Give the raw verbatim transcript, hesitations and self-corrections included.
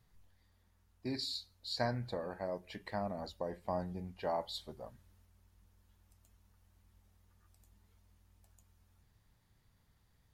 This center helped Chicanas by finding jobs for them.